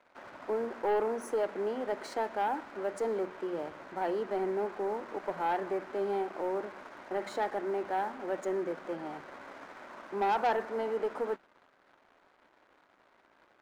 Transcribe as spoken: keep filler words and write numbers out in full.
उन और उनसे अपनी रक्षा का वचन लेती है। भाई बहनों को उपहार देते हैं और रक्षा करने का वचन देते हैं। महाभारत में भी देखो